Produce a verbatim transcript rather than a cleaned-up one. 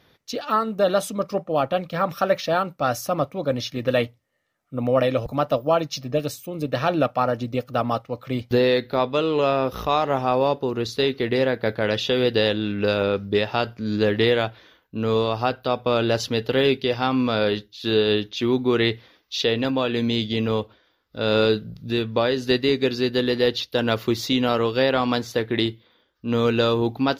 چې ان د لسو مترو په واټن کې هم خلک شیان په سمه توګه نشي لیدلی. نوموړی له حکومته غواړي چې د دغه ستونزې د حل لپاره جدي اقدامات وکړي. د کابل ښار هوا په وروستیو کې ډېره ککړه شوې ده، بې حد له ډېره، نو حتی په لس متریو کې هم چې وګورې شی نه معلومیږي. نو د باعث د دې ګرځېدلې ده چې تنفسي ناروغۍ رامنځته کړي. نو له حکومت